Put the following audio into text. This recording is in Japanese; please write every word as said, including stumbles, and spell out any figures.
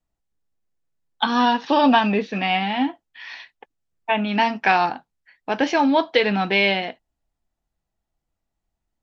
ああ、そうなんですね。確かになんか、私思ってるので、